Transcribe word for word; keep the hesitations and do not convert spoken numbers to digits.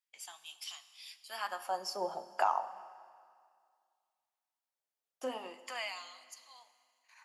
上面看，所以他的分数很高。对对啊，之后